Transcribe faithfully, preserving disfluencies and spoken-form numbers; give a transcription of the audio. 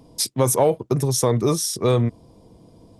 Was auch interessant ist, ähm